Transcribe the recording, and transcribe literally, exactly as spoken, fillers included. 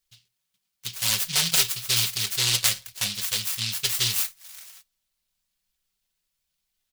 because Monday to Thursday is all about the conversations. This is